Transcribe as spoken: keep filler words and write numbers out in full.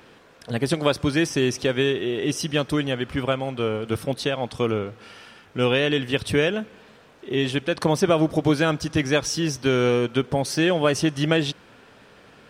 La question qu'on va se poser, c'est est-ce qu'il y avait, et si bientôt il n'y avait plus vraiment de, de frontières entre le, le réel et le virtuel. Et je vais peut-être commencer par vous proposer un petit exercice de, de pensée. On va essayer d'imaginer